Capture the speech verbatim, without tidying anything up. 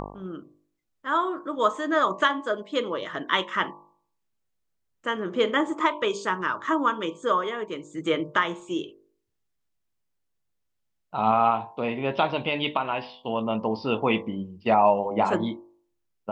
嗯，然后如果是那种战争片，我也很爱看战争片，但是太悲伤了，我看完每次哦要有点时间代谢。啊，对，这个战争片一般来说呢都是会比较压抑。